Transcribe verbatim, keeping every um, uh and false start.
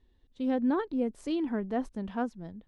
She had not yet seen her destined husband,